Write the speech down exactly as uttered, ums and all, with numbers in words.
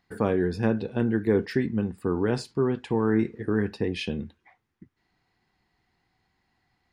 firefighters had to undergo treatment for respiratory irritation.